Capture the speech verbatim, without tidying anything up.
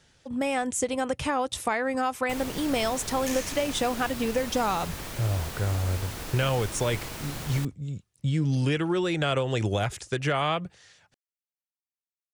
Old man sitting on the couch firing off random emails telling the Today Show how to do their job. Oh, God. No, it's like you, you literally not only left the job,